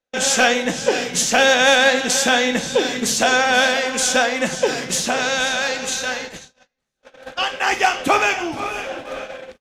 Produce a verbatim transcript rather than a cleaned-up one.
Hüseyin, Hüseyin, Hüseyin, Hüseyin, Hüseyin, Hüseyin, Hüseyin. Anne gel tövbe bu.